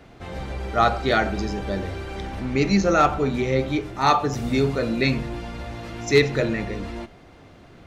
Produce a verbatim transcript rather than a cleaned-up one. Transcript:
रात के आठ बजे से पहले। मेरी सलाह आपको यह है कि आप इस वीडियो का लिंक सेव कर लें कहीं,